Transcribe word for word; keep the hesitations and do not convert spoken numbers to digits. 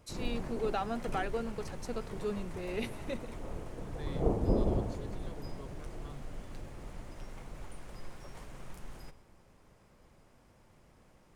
혹시 그거 남한테 말 거는 거 자체가 도전인데. 네, 언어로 친해지려고 노력하지만